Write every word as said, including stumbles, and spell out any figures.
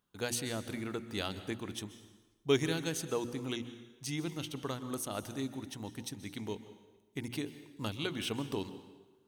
ആകാശയാത്രികരുടെ ത്യാഗത്തെക്കുറിച്ചും ബഹിരാകാശ ദൗത്യങ്ങളിൽ ജീവൻ നഷ്ടപ്പെടാനുള്ള സാധ്യതയെക്കുറിച്ചുമൊക്കെ ചിന്തിക്കുമ്പോൾ എനിക്ക് നല്ല വിഷമം തോന്നും.